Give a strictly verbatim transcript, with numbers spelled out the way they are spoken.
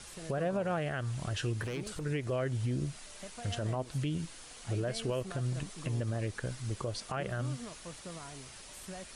Wherever I am, I shall gratefully regard you and shall not be the less welcomed in America because I am